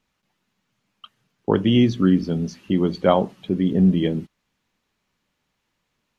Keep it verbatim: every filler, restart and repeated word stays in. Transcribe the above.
For these reasons he was dealt to the Indians.